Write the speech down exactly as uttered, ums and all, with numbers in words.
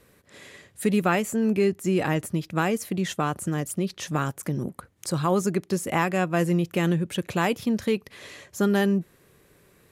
Für die Weißen gilt sie als nicht weiß, für die Schwarzen als nicht schwarz genug. Zu Hause gibt es Ärger, weil sie nicht gerne hübsche Kleidchen trägt, sondern